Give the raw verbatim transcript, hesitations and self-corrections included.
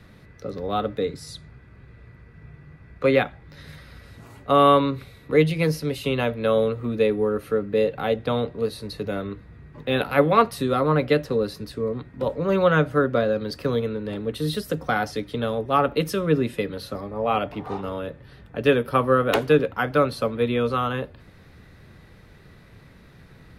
Does a lot of bass. But yeah. Um, Rage Against the Machine, I've known who they were for a bit. I don't listen to them. And I want to. I want to get to listen to them. But only one I've heard by them is Killing in the Name, which is just a classic. You know, a lot of... It's a really famous song. A lot of people know it. I did a cover of it. I did, I've done some videos on it.